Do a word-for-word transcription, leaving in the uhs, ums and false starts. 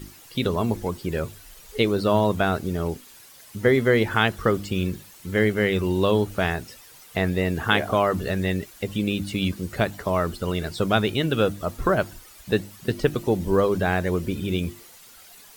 keto, long before keto, it was all about, you know, very, very high protein, very, very low fat, and then high yeah. carbs, and then if you need to, you can cut carbs to lean out. So by the end of a, a prep, the, the typical bro dieter would be eating